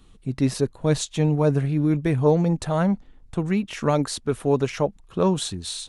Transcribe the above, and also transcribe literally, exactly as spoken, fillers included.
It is a question whether he will be home in time to reach Rugg's before the shop closes.